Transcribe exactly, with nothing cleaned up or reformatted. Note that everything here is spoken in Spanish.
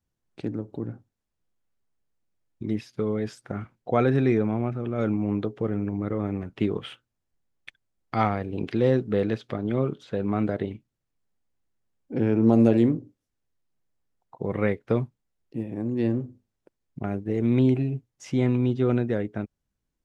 Qué locura. Listo, está. ¿Cuál es el idioma más hablado del mundo por el número de nativos? A, el inglés, B, el español, C, el mandarín. El mandarín. Correcto. Bien, bien. Más de mil cien millones de habitantes.